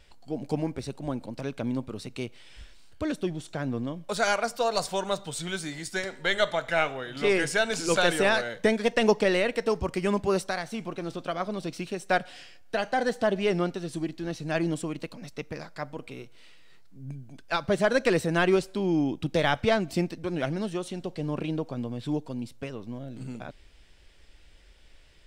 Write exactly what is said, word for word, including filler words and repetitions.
cómo, cómo empecé como a encontrar el camino, pero sé que pues lo estoy buscando, ¿no? O sea, agarras todas las formas posibles y dijiste, venga para acá, güey. Sí, lo que sea necesario, lo que sea, tengo, que tengo que leer, que tengo, porque yo no puedo estar así, porque nuestro trabajo nos exige estar, tratar de estar bien, ¿no? Antes de subirte a un escenario y no subirte con este pedo acá, porque a pesar de que el escenario es tu, tu terapia, siente, bueno, al menos yo siento que no rindo cuando me subo con mis pedos, ¿no? El, uh-huh.